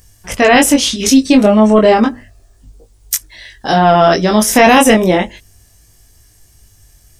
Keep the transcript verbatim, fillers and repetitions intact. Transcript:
které se šíří tím vlnovodem uh, ionosféra Země.